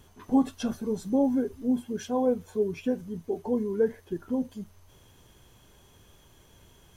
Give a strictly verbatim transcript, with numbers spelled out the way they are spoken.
"Podczas rozmowy usłyszałem w sąsiednim pokoju lekkie kroki."